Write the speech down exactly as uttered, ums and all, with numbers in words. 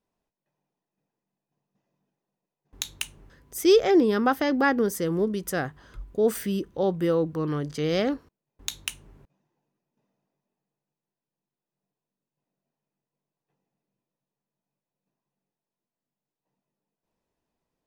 Tí ènìyàn bá fẹ́ gbádùn sẹ̀móbítà, kó fi ọbẹ̀ ọ̀gbọ̀nọ̀ jẹ ẹ́.